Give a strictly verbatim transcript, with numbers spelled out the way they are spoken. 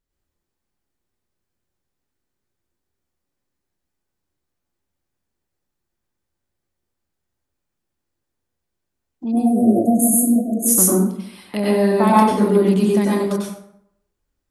Eee, belki de böyle girdiğin, hani, vakit